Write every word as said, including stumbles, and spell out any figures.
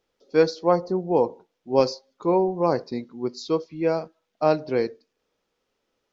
First writing work was co-writing with Sophia Aldred.